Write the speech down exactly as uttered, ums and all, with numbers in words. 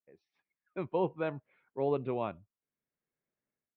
Both of them roll into one.